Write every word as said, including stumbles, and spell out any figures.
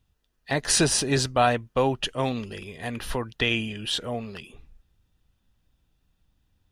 Access is by boat only and for day use only.